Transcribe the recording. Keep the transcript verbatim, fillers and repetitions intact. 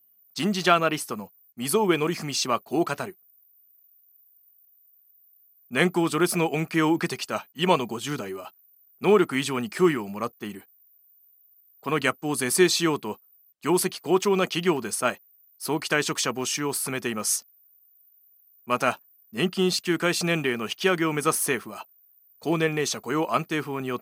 人事ジャーナリストの溝上紀文氏はこう語る。年功序列の恩恵を受けてきた今のごじゅう代は能力以上に給与をもらっている。このギャップを是正しようと業績好調な企業でさえ早期退職者募集を進めています。また年金支給開始年齢の引き上げを目指す政府は高年齢者雇用安定法によっ